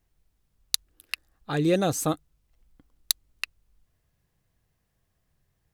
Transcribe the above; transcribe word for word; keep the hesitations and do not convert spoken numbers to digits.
Aliana sa